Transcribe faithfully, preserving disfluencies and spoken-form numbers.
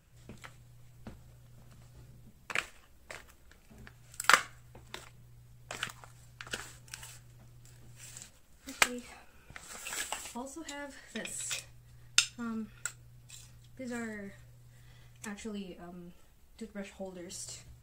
We also have this. Um, these are actually um, toothbrush holders